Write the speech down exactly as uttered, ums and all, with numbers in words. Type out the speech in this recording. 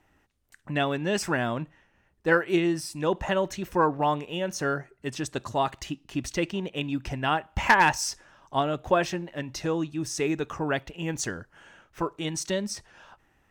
Now, in this round, there is no penalty for a wrong answer. It's just the clock t- keeps ticking, and you cannot pass on a question until you say the correct answer. For instance,